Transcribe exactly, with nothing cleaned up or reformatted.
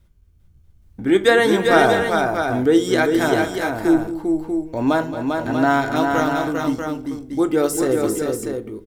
Bribiara nyimpa mbrayi aka ku oman ana ankra bi bodio se do